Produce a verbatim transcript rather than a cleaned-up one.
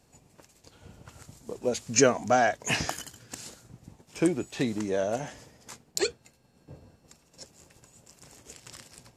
But let's jump back to the T D I.